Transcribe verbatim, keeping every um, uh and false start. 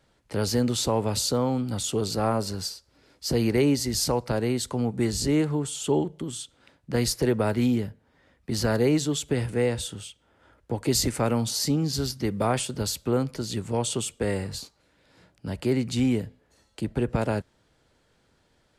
trazendo salvação nas suas asas. Saireis e saltareis como bezerros soltos da estrebaria, pisareis os perversos, porque se farão cinzas debaixo das plantas de vossos pés. Naquele dia que prepararei